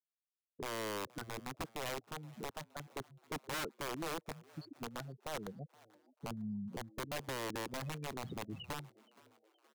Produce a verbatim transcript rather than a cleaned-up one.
eh, finalmente se ha hecho un bastante, todavía es muchísimo más estable, ¿no? En, en temas de, de imagen y resolución.